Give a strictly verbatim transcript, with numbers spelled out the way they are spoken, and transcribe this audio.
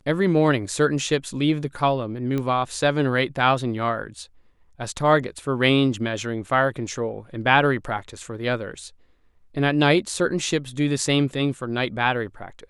Every morning, certain ships leave the column and move off seven or eight thousand yards as targets for range measuring, fire control, and battery practice for the others. And at night, certain ships do the same thing for night battery practice.